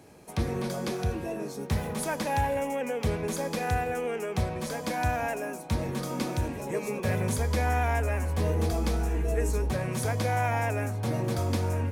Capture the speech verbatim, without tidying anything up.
Sakala mwana mwana sakala mwana mwana sakala Yemungano sakala Lesotan sakala